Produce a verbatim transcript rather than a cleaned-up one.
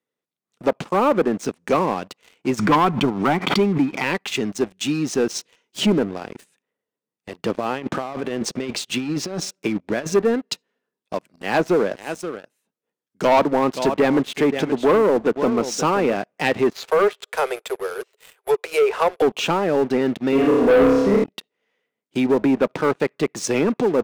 The providence of God is God directing the actions of Jesus' human life. And divine providence makes Jesus a resident of Nazareth. Nazareth. God wants God to demonstrate wants to, to the world that the, world the Messiah, at his first coming to earth, will be a humble child and man of state. He will be the perfect example of